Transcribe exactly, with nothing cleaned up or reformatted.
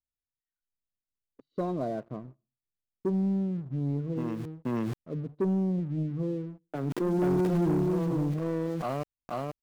Song आया था, तुम ही हो अब तुम ही हो अब तुम ही हो।